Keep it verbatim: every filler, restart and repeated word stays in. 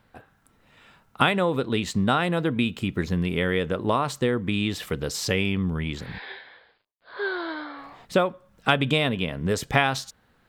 I know of at least nine other beekeepers in the area that lost their bees for the same reason. So I began again this past